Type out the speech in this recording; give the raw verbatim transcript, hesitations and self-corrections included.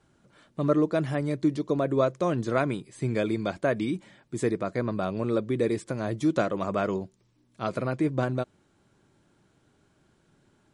memerlukan hanya tujuh koma dua ton jerami, sehingga limbah tadi bisa dipakai membangun lebih dari setengah juta rumah baru. Alternatif bahan bakar